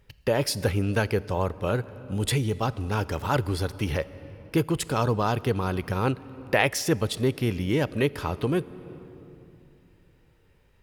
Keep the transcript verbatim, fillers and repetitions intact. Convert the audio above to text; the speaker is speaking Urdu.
ٹیکس دہندہ کے طور پر مجھے یہ بات ناگوار گزرتی ہے کہ کچھ کاروبار کے مالکان ٹیکس سے بچنے کے لیے اپنے کھاتوں میں